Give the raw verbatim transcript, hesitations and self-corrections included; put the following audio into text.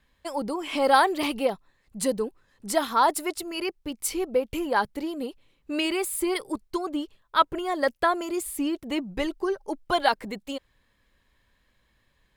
ਮੈਂ ਉਦੋਂ ਹੈਰਾਨ ਰਹਿ ਗਿਆ ਜਦੋਂ ਜਹਾਜ਼ ਵਿੱਚ ਮੇਰੇ ਪਿੱਛੇ ਬੈਠੇ ਯਾਤਰੀ ਨੇ ਮੇਰੇ ਸਿਰ ਉੱਤੋਂ ਦੀ ਆਪਣੀਆਂ ਲੱਤਾਂ ਮੇਰੀ ਸੀਟ ਦੇ ਬਿਲਕੁਲ ਉੱਪਰ ਰੱਖ ਦਿੱਤੀਆਂ।